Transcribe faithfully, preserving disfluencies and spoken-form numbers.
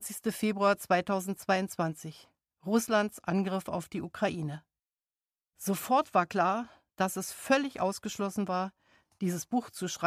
einundzwanzigster Februar zweitausendzweiundzwanzig. Russlands Angriff auf die Ukraine. Sofort war klar, dass es völlig ausgeschlossen war, dieses Buch zu schreiben.